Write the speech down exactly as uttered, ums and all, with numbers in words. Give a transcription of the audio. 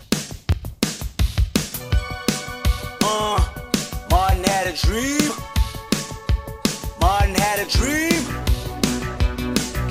Uh, Martin had a dream. Martin had a dream.